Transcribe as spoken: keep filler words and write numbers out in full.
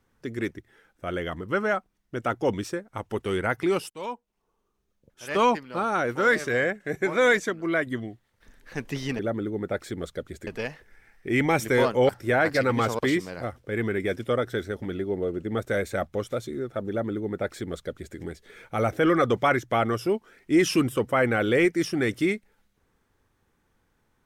την Κρήτη, θα λέγαμε. Βέβαια, μετακόμισε από το Ηράκλειο στο... Στο... Α, εδώ είσαι, ε. Εδώ είσαι, πουλάκι μου. Τι γίνεται. Μιλάμε λίγο μεταξύ μας κάποια στιγμή. Είμαστε λοιπόν, όρθια για να μας πεις. Α, περίμενε, γιατί τώρα ξέρεις, έχουμε λίγο. Επειδή είμαστε σε απόσταση, θα μιλάμε λίγο μεταξύ μας κάποιες στιγμές. Αλλά θέλω να το πάρεις πάνω σου. Ήσουν στο Final Eight, ήσουν εκεί.